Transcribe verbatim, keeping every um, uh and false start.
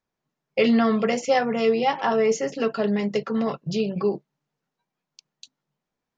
El nombre se abrevia a veces localmente como Jin-gu.